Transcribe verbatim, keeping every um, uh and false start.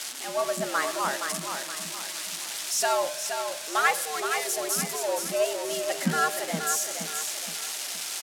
and what was in my heart. So, so my four years in school gave me the confidence